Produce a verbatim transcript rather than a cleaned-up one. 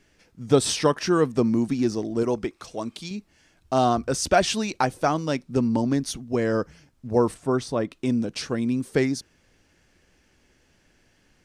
the structure of the movie is a little bit clunky. Um, especially, I found like the moments where we're first like in the training phase.